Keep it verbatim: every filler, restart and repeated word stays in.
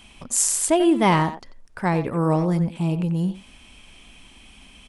Say that, cried Earl in agony.